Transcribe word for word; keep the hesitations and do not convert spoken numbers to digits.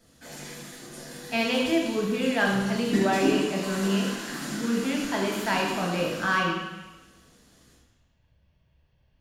এনেতে বুঢ়ীৰ ৰংধালী বোৱাৰীয়েক এজনীয়ে বুঢ়ীৰ ফালে চাই কলে আই